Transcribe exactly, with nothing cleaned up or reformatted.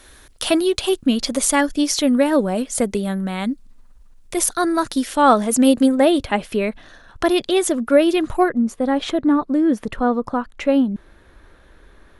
"Can you take me to the Southeastern Railway?" said the young man. "This unlucky fall has made me late, I fear, but it is of great importance that I should not lose the twelve o'clock train."